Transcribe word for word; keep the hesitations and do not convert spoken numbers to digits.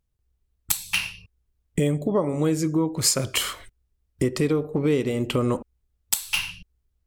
Enkuba mu mwezi gw'okusatu etera okubeera entono.